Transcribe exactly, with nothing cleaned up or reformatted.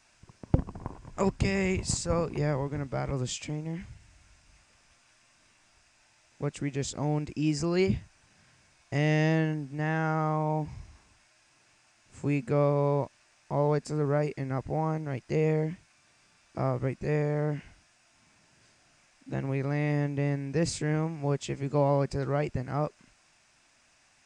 Okay, so yeah, we're gonna battle this trainer, which we just owned easily. And now, if we go all the way to the right and up one, right there, uh, right there, then we land in this room, which if you go all the way to the right, then up.